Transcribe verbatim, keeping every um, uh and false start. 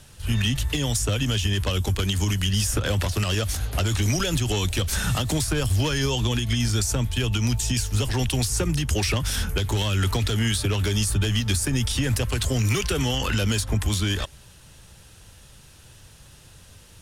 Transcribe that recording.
Public et en salle, imaginé par la compagnie Volubilis et en partenariat avec le Moulin du Roc. Un concert voix et orgue en l'église Saint-Pierre de Moutsis sous Argenton samedi prochain. La chorale Cantamus et l'organiste David Sénéquier interpréteront notamment la messe composée